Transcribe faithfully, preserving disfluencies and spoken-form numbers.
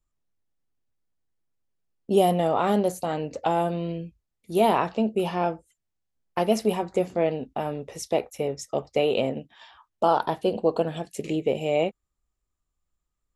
Yeah, no, I understand. Um, yeah, I think we have, I guess we have different um perspectives of dating, but I think we're gonna have to leave it here.